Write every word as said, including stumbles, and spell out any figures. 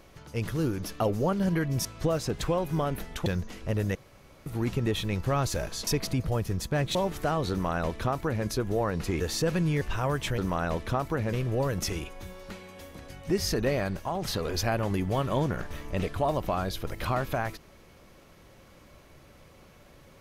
Includes a one hundred plus a twelve month and an reconditioning process, sixty point inspection, twelve thousand mile comprehensive warranty, a seven year powertrain mile comprehensive warranty. This sedan also has had only one owner and it qualifies for the Carfax